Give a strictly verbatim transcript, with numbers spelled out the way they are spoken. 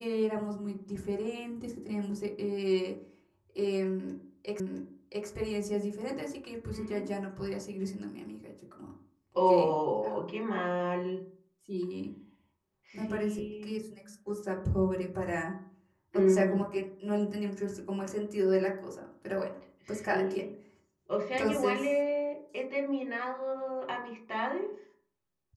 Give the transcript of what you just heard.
que éramos muy diferentes, que teníamos eh, eh, em, ex- experiencias diferentes y que pues ella ya no podía seguir siendo mi amiga. Yo como, ¿qué? O Oh, sea, qué mal. sí, me parece que Sí. es una excusa pobre para, o sea, como Mm, que no entendí mucho el- como el sentido de la cosa, pero bueno, pues cada quien. sí. O sea, yo igual Entonces, he, he terminado amistades